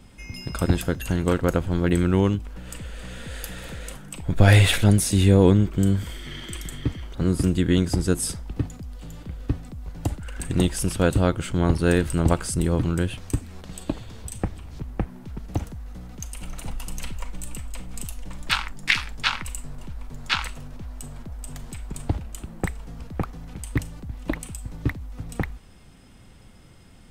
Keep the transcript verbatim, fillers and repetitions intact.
Ich kann nicht halt kein Gold weiterfahren, weil die Melonen. Wobei ich pflanze hier unten. Dann sind die wenigstens jetzt die nächsten zwei Tage schon mal safe. Und dann wachsen die hoffentlich.